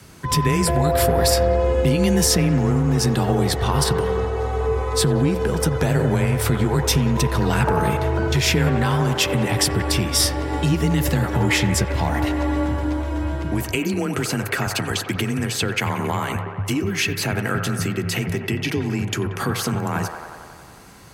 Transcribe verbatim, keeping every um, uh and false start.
Today's workforce, being in the same room isn't always possible. So we've built a better way for your team to collaborate, to share knowledge and expertise, even if they're oceans apart. With eighty-one percent of customers beginning their search online, dealerships have an urgency to take the digital lead to a personalized